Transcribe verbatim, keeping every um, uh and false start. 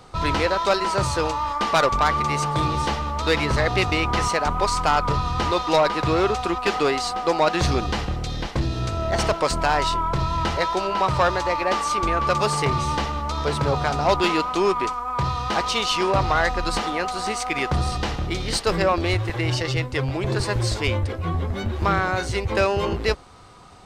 Primeira atualização para o pack de skins do Elizar P B, que será postado no blog do Eurotruck dois do modo Júnior. Esta postagem é como uma forma de agradecimento a vocês, pois meu canal do YouTube atingiu a marca dos quinhentos inscritos e isto realmente deixa a gente muito satisfeito. Mas então...